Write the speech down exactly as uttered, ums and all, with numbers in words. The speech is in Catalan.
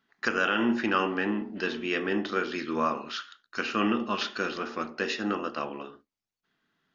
Quedaran finalment desviaments residuals, que són els que es reflecteixen a la taula.